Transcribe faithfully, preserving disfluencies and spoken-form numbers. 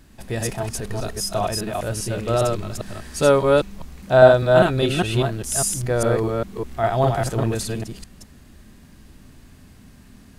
F P S counter because that started it after the development. So uh, um, uh, animation, let's go. Uh, Alright, I want to press the Windows twenty.